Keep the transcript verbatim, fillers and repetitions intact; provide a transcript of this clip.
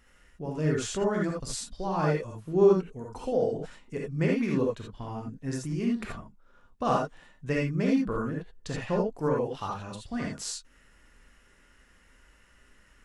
While they are storing up a supply of wood or coal, it may be looked upon as the income, but they may burn it to help grow hothouse plants.